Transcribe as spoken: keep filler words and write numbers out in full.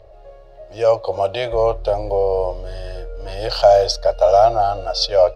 Yo, como digo, tengo mi, mi hija es catalana, nació